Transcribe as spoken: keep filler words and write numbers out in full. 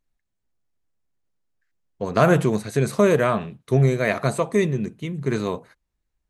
어, 남해 쪽은 사실은 서해랑 동해가 약간 섞여 있는 느낌? 그래서